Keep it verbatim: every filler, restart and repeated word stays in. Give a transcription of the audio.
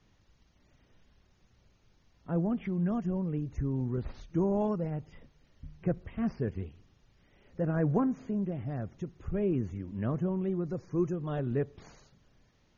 I want you not only to restore that capacity that I once seemed to have to praise you, not only with the fruit of my lips,